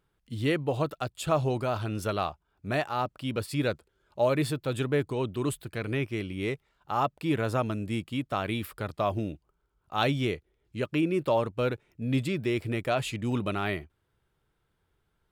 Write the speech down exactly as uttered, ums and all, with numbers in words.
یہ بہت اچھا ہوگا حنظلہ میں آپ کی بصیرت اور اس تجربے کو درست کرنے کے لیے آپ کی رضامندی کی تعریف کرتا ہوں، آئیے یقینی طور پر نجی دیکھنے کا شیڈول بنائیں۔